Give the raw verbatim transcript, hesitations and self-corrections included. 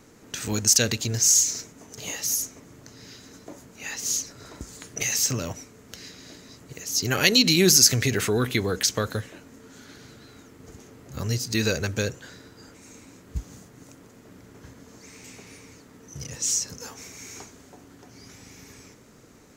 to avoid the statickiness. Yes. Yes. Yes, hello. Yes, you know, I need to use this computer for Worky Works, Parker. I'll need to do that in a bit. Yes, hello.